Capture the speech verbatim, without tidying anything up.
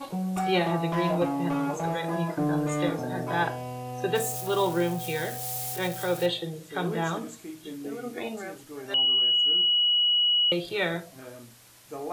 Yeah, it had the green wood panels, and right when you come down the stairs, it had that. So this little room here, during Prohibition, you come down, the little green room. Here.